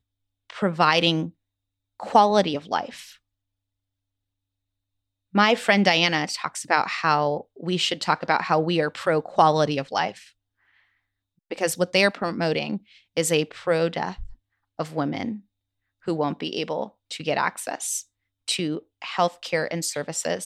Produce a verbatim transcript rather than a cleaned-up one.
providing quality of life. My friend Diana talks about how we should talk about how we are pro quality of life, because what they are promoting is a pro-death of women who won't be able to get access to healthcare and services